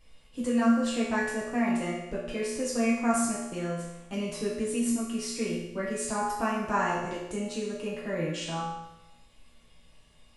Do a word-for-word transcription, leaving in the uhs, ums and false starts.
He did not go straight back to the Clarendon, but pierced his way across Smithfield and into a busy, smoky street, where he stopped by and by at a dingy-looking currier's shop.